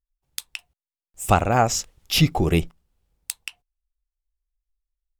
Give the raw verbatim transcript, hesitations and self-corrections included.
Farás chicorée.